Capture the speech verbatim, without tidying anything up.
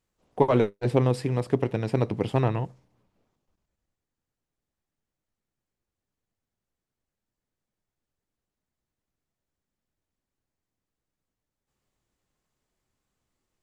cuáles son los signos que pertenecen a tu persona, ¿no?